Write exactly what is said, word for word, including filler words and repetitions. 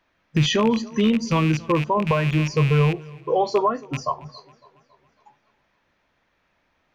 The show's theme song is performed by Jill Sobel, who also writes the songs.